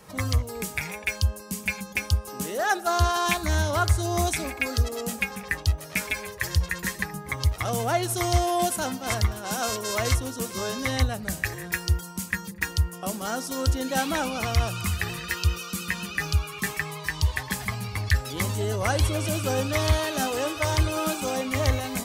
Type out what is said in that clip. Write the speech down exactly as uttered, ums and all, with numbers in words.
Uyemvana wakususa ukhuluma awayisusa mfana awayisusa uzoyimela naye awumasuthi intama wakho yinje wayisusa uzoyimela wemfana uzoyimela